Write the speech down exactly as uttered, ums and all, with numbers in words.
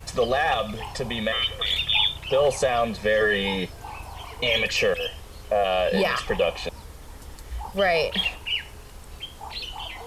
the lab to be made still sounds very amateur uh, in yeah. its production. Right.